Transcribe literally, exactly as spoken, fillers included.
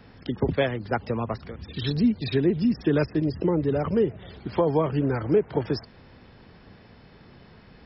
qu'il faut faire exactement parce que... Je dis, je l'ai dit, c'est l'assainissement de l'armée. Il faut avoir une armée professionnelle.